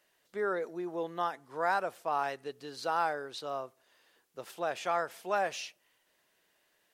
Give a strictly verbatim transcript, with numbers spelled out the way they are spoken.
Spirit, we will not gratify the desires of the flesh. Our flesh